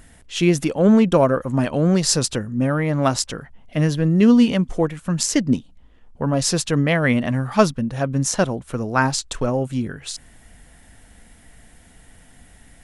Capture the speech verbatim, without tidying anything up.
She is the only daughter of my only sister, Marion Lester, and has been newly imported from Sydney, where my sister Marion and her husband have been settled for the last twelve years.